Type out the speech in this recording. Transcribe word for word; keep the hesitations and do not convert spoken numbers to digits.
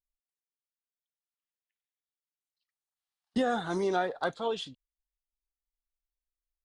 Yeah, I mean, I, I probably should